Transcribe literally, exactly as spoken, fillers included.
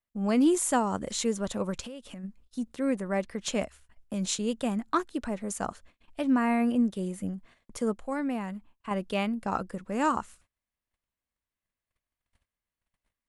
When he saw that she was about to overtake him, he threw the red kerchief, and she again occupied herself, admiring and gazing, till the poor man had again got a good way off.